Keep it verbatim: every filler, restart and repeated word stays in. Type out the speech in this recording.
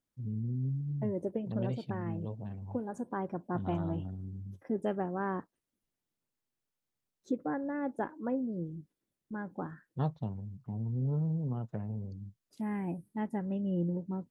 อืเออมจะเป็นคนละยังไม่ได้ชิมสไตล์โลกมานะครับคนละสไตล์กับปอ่าแปงเลยคือจะแบบว่าคิดว่าน่าจะไม่มีมากกว่าน่าจะอืมน่าจะใช่น่าจะไม่มีลูกมาก